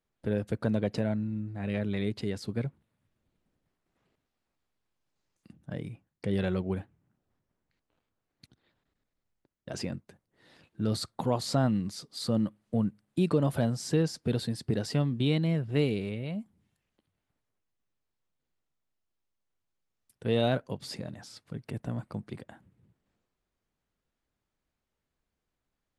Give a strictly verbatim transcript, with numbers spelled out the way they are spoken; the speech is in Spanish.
Pero después cuando cacharon agregarle leche y azúcar, ahí cayó la locura. La siguiente. Los croissants son un ícono francés, pero su inspiración viene de... Te voy a dar opciones, porque está más complicada.